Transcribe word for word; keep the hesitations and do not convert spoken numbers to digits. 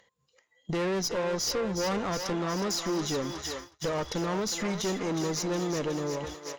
There is also one autonomous region, the Autonomous Region in Nizhny Marinov.